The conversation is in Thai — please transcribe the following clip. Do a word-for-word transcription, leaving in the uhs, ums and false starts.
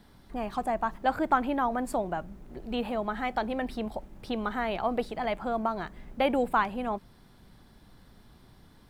ไงเข้าใจปะแล้วคือตอนที่น้องมันส่งแบบดีเทลมาให้ตอนที่มันพิมพ์พิมพ์มาให้เอามันไปคิดอะไรเพิ่มบ้างอะได้ดูไฟล์ที่น้อง